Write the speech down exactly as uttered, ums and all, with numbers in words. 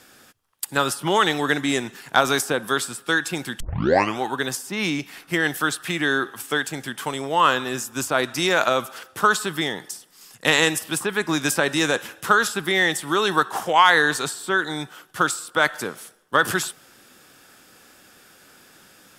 Now this morning, we're going to be in, as I said, verses thirteen through twenty-one, and what we're going to see here in First Peter thirteen through twenty-one is this idea of perseverance. And specifically this idea that perseverance really requires a certain perspective, right? Pers-